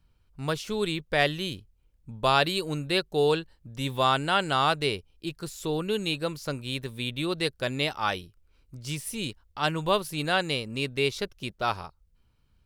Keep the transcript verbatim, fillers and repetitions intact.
मश्हूरी पैह्‌ली बारी उं'दे कोल 'दीवाना' नांऽ दे इक सोनू निगम संगीत वीडियो दे कन्नै आई, जिसी अनुभव सिन्हा ने निर्देशत कीता हा।